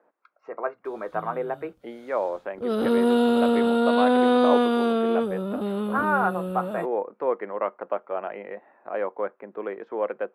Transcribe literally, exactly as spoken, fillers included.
Se pelasit Doom Eternalin läpi? Joo, senkin kävin läpi, mutta mä kävin autokullukin läpi. Että... Ah, totta se. Tuo, tuokin urakka takana, ajokoekin tuli suoritettu.